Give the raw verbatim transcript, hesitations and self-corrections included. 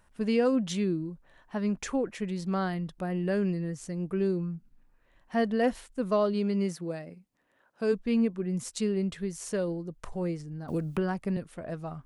for the old Jew, having tortured his mind by loneliness and gloom, had left the volume in his way, hoping it would instill into his soul the poison that would blacken it forever.